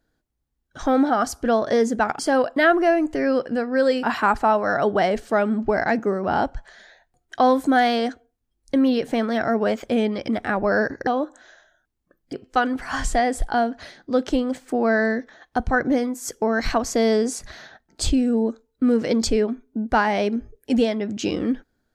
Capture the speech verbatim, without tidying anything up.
home hospital is about. So now I'm going through the really a half hour away from where I grew up. All of my immediate family are within an hour. Fun process of looking for apartments or houses to move into by the end of June.